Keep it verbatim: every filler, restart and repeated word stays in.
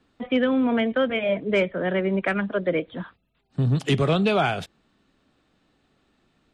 Ha sido un momento de, de eso, de reivindicar nuestros derechos. Uh-huh. ¿Y por dónde vas?